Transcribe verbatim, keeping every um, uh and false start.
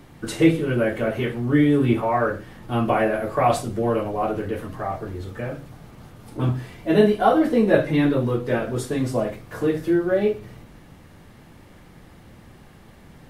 In particular, that got hit really hard um, by that across the board on a lot of their different properties, okay? Um, and then the other thing that Panda looked at was things like click-through rate